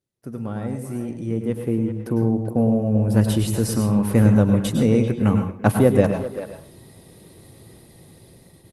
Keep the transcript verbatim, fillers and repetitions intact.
tudo mais, e, e ele é feito com os artistas são Fernanda Montenegro, não, a filha dela.